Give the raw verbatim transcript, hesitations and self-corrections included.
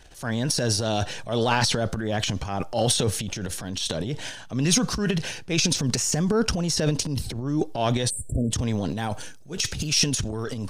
Fran says uh, our last rapid reaction pod also featured a French study. I mean, these recruited patients from December twenty seventeen through August twenty twenty-one. Now, which patients were in,